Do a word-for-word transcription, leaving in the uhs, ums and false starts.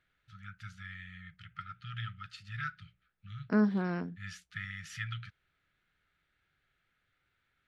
estudiantes de preparatoria o bachillerato, ¿no? Uh-huh. Este, siendo que